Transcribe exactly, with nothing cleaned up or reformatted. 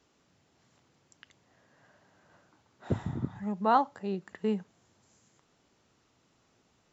рыбалка игры